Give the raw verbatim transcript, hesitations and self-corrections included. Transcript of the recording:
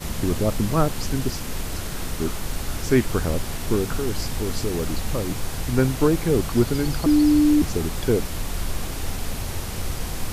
He would let them lapse into safe perhaps for a curse or so at his pipe, and then break out with an entire set of tips.